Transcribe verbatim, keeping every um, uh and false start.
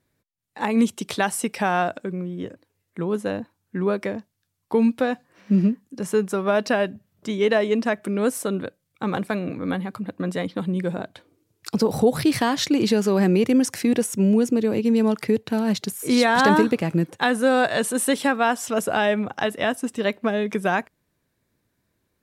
eigentlich die Klassiker irgendwie Lose, Lurge, Gumpe. Mhm. Das sind so Wörter, die jeder jeden Tag benutzt und am Anfang, wenn man herkommt, hat man sie eigentlich noch nie gehört. Also Kochikästchen ist ja so, haben wir immer das Gefühl, das muss man ja irgendwie mal gehört haben. Ist das ja, ist dem viel begegnet? Also es ist sicher was, was einem als erstes direkt mal gesagt